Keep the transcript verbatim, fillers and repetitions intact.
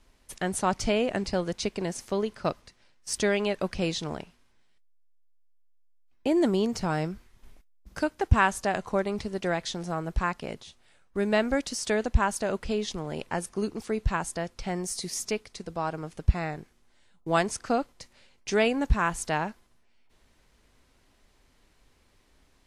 and sauté until the chicken is fully cooked, stirring it occasionally. In the meantime, cook the pasta according to the directions on the package. Remember to stir the pasta occasionally, as gluten-free pasta tends to stick to the bottom of the pan. Once cooked, drain the pasta